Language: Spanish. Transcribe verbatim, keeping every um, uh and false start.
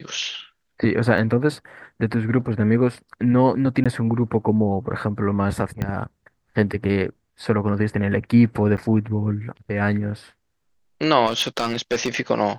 Sí, o sea, entonces, de tus grupos de amigos, no, no tienes un grupo como, por ejemplo, más hacia gente que solo conociste en el equipo de fútbol hace años. No, eso tan específico no.